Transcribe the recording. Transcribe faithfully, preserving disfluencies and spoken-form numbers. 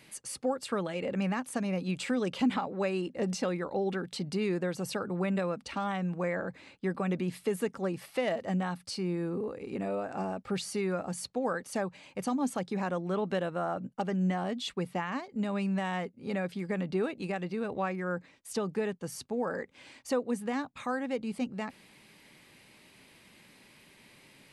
sports related. I mean, that's something that you truly cannot wait until you're older to do. There's a certain window of time where you're going to be physically fit enough to, you know, uh, pursue a sport. So it's almost like you had a little bit of a of a nudge with that, knowing that, you know, if you're going to do it, you got to do it while you're still good at the sport. So was that part of it? Do you think that